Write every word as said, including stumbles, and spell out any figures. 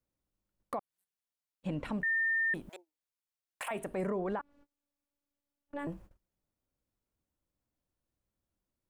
ก่อนเห็นทำใครจะไปรู้ล่ะนั้น